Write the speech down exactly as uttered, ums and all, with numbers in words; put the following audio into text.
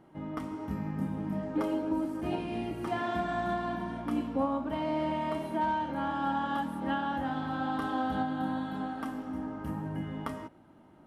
Injusticia y pobreza arrastrarán.